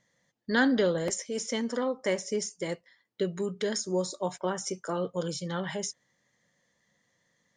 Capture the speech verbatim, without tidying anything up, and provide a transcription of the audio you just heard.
Nonetheless, his central thesis that the Buddha was of classical origin has